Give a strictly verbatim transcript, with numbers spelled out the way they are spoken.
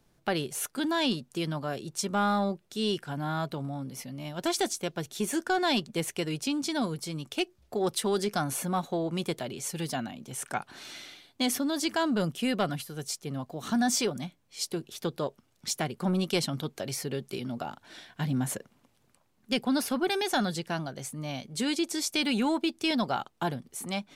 ぱり少ないっていうのが一番大きいかなと思うんですよね。私たちってやっぱり気づかないですけど、一日のうちに結構長時間スマホを見てたりするじゃないですか。でその時間分キューバの人たちっていうのはこう話をね人としたりコミュニケーションを取ったりするっていうのがあります。でこのソブレメザの時間がですね充実している曜日っていうのがあるんですね。